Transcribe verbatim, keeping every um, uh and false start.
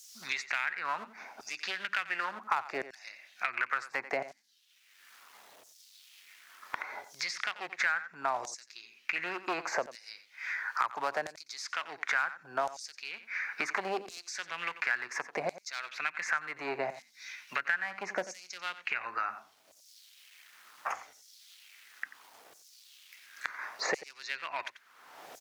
विस्तार एवं विकिरण का विलोम आकिरण है। अगला प्रश्न देखते हैं, जिसका उपचार न हो सके के लिए एक शब्द है। आपको बताना कि जिसका उपचार न हो सके, इसके लिए एक शब्द हम लोग क्या लिख सकते हैं। चार ऑप्शन आपके सामने दिए गए हैं, बताना है कि इसका सही जवाब क्या होगा। सही हो जाएगा ऑप्शन